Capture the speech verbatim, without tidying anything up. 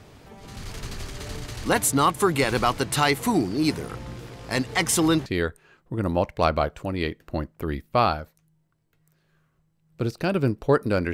Let's not forget about the Typhoon either. An excellent... Here, we're going to multiply by twenty-eight point three five. But it's kind of important to understand